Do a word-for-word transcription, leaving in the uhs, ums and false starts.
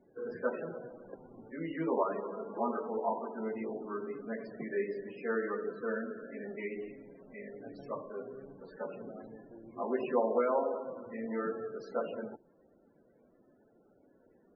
the discussion. Do utilize this wonderful opportunity over these next few days to share your concerns and engage in constructive discussion. I wish you all well in your discussion.